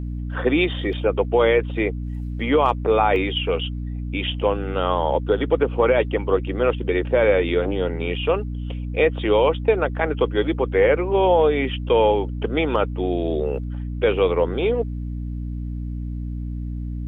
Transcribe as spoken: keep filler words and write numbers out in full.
χρήσης, να το πω έτσι, πιο απλά ίσως, στον οποιοδήποτε φορέα και προκειμένου στην περιφέρεια Ιωνίων Νήσων, έτσι ώστε να κάνει το οποιοδήποτε έργο στο τμήμα του πεζοδρομίου